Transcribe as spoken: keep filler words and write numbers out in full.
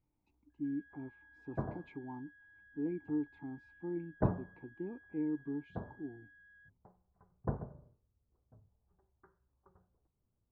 University of Saskatchewan, later transferring to the Cadell Airbrush School.